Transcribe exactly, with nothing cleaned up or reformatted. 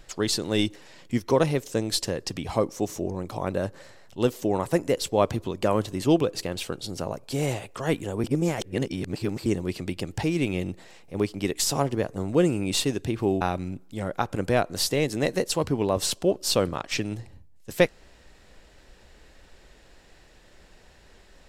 recently, you've got to have things to, to be hopeful for and kind of live for, and I think that's why people are going to these All Blacks games, for instance. They're like, yeah, great, you know, we can be out in it, and we can be competing, and, and we can get excited about them winning, and you see the people, um, you know, up and about in the stands, and that that's why people love sports so much, and the fact